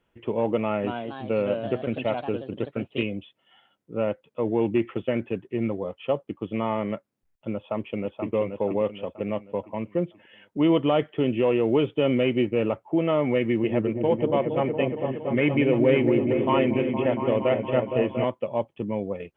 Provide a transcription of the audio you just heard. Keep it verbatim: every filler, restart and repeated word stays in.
to organize nice. the uh, different chapters, chapters, the different themes that uh, will be presented in the workshop, because now I'm an assumption that we're going for a workshop and not for a conference. We would like to enjoy your wisdom. Maybe the lacuna, maybe we haven't thought about something, maybe the way we define this chapter or that chapter is not the optimal way.